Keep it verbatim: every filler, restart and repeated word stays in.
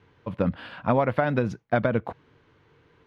of them. And what I found is about a